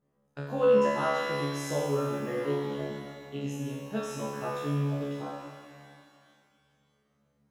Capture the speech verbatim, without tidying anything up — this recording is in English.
According to Archcomics software developer, it is the impersonal cartoon of the type.